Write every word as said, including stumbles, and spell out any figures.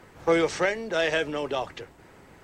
For your friend, I have no doctor.